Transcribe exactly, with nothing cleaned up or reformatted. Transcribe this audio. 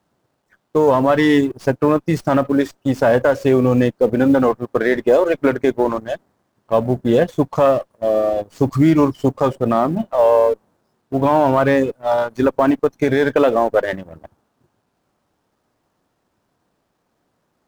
तो हमारी सेक्टर उनतीस थाना पुलिस की सहायता से उन्होंने एक अभिनंदन होटल पर रेड किया और एक लड़के को उन्होंने काबू किया है। सुखा सुखवीर और सुखा उसका नाम है, और वो गांव हमारे जिला पानीपत के रेरकला गांव का रहने वाला है।